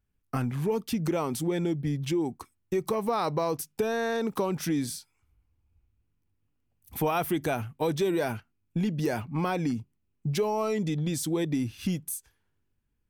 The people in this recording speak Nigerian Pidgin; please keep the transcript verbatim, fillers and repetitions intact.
and rocky grounds wey no be joke. E cover about ten countries for Africa. Algeria, Libya, Mali join the list wey dey hit